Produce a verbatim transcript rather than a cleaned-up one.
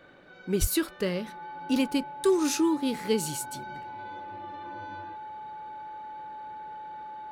Mais sur Terre, il était toujours irrésistible.